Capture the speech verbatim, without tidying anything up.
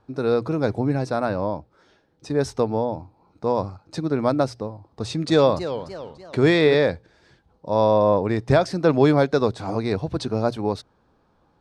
들은 그런 거 고민하지 않아요. 집에서도 뭐 또 친구들 만나서도 또 심지어, 심지어 교회에 어 우리 대학생들 모임할 때도 저기 호프집 가가지고